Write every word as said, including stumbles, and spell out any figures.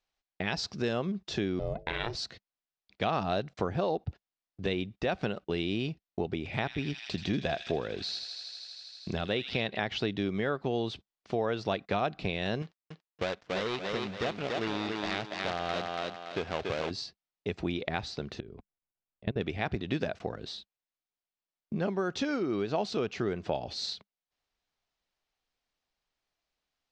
ask them to ask God for help, they definitely will be happy to do that for us. Now, they can't actually do miracles for us like God can, but they can definitely ask God to help us if we ask them to. And they'd be happy to do that for us. Number two is also a true and false.